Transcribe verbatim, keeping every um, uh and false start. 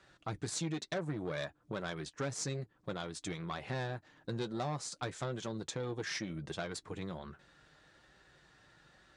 I pursued it everywhere, when I was dressing, when I was doing my hair, and at last I found it on the toe of a shoe that I was putting on.